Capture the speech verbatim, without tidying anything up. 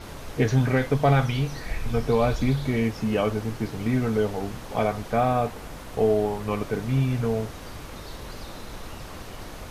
Es un reto para mí, no te voy a decir que si a veces empiezo un libro, lo dejo a la mitad o no lo termino,